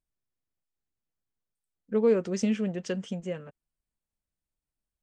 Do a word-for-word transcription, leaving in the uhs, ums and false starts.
如果有读心术，你就真听见了。